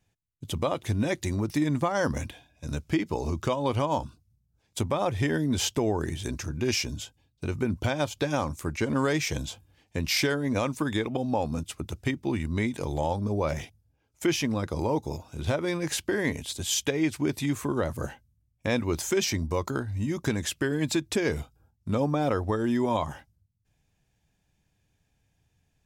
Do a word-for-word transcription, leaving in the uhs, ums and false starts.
It's about connecting with the environment and the people who call it home. It's about hearing the stories and traditions that have been passed down for generations and sharing unforgettable moments with the people you meet along the way. Fishing like a local is having an experience that stays with you forever. And with Fishing Booker, you can experience it too, no matter where you are.